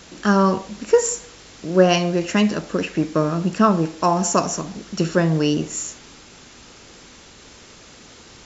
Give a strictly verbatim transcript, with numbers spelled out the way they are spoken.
uh, because when we're trying to approach people, we come up with all sorts of different ways.